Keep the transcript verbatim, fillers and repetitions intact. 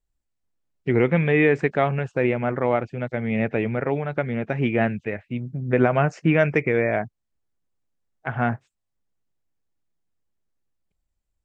Yo creo que en medio de ese caos no estaría mal robarse una camioneta. Yo me robo una camioneta gigante, así de la más gigante que vea. Ajá.